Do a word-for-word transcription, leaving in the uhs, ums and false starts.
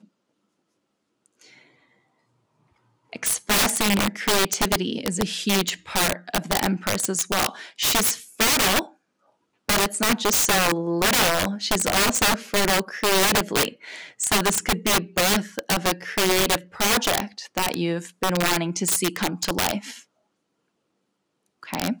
Expressing your creativity is a huge part of the Empress as well. She's fertile, but it's not just so literal. She's also fertile creatively. So this could be a birth of a creative project that you've been wanting to see come to life. Okay.